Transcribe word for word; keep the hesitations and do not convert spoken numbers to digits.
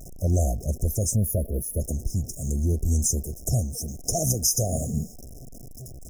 A lot of professional fighters that compete on the European circuit come from Kazakhstan.